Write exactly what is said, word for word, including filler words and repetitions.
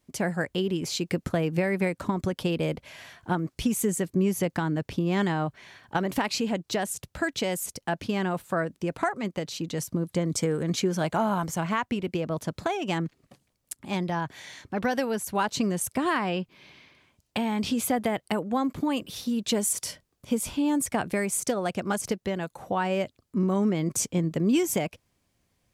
to her eighties, she could play very, very complicated um, pieces of music on the piano. Um, in fact, she had just purchased a piano for the apartment that she just moved into. And she was like, oh, I'm so happy to be able to play again. And uh, my brother was watching this guy, and he said that at one point he just, his hands got very still, like it must have been a quiet moment in the music.